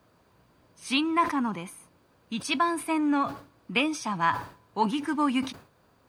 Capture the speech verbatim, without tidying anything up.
新中野です。いちばん線の電車は荻窪行き。